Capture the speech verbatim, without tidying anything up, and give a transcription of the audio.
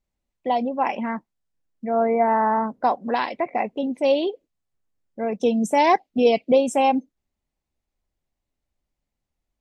là như vậy ha. Rồi à, cộng lại tất cả kinh phí, rồi trình sếp duyệt đi xem.